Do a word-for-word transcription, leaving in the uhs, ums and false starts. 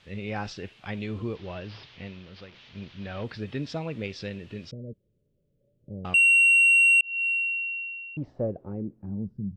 And he asked if I knew who it was, and I was like, no, because it didn't sound like Mason. It didn't sound like. Um, he said, "I'm Allison